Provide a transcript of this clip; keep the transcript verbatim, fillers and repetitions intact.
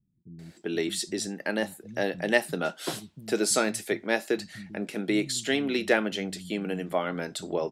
beliefs is an anathema to the scientific method and can be extremely damaging to human and environmental well-being.